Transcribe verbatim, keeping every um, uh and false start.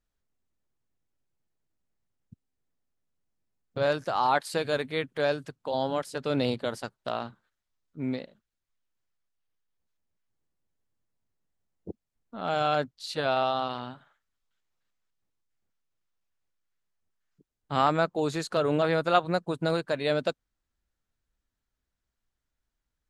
Twelfth art से करके twelfth commerce से तो नहीं कर सकता मैं। अच्छा। हाँ मैं कोशिश करूंगा भी, मतलब अपना कुछ ना कुछ करियर में तो।